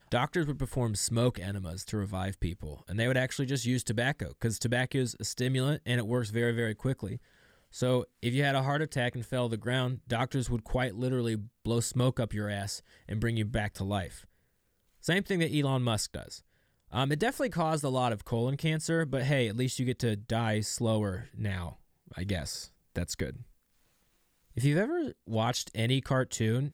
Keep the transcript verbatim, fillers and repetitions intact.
Doctors would perform smoke enemas to revive people, and they would actually just use tobacco because tobacco is a stimulant and it works very, very quickly. So if you had a heart attack and fell to the ground, doctors would quite literally blow smoke up your ass and bring you back to life. Same thing that Elon Musk does. Um, it definitely caused a lot of colon cancer, but hey, at least you get to die slower now, I guess. That's good. If you've ever watched any cartoon,